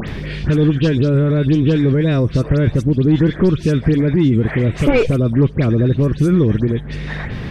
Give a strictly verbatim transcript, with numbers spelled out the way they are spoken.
se l'urgenza raggiungendo Venaus attraverso appunto dei percorsi alternativi perché la strada è stata bloccata dalle forze dell'ordine.